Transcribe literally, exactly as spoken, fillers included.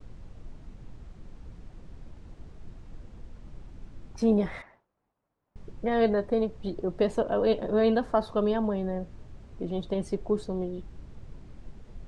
Tinha. Eu ainda tenho, que pedir- eu penso, eu eu ainda faço com a minha mãe, né? A gente tem esse costume